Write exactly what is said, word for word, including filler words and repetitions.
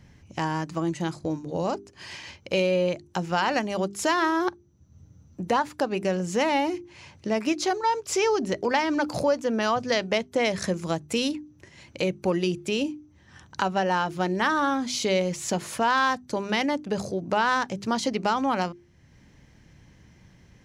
הדברים שאנחנו אומרות, אבל אני רוצה דווקא בגלל זה להגיד שהם לא המציאו את זה. אולי הם לקחו את זה מאוד להיבט חברתי, פוליטי, אבל ההבנה ששפה תומנת בחובה את מה שדיברנו עליו,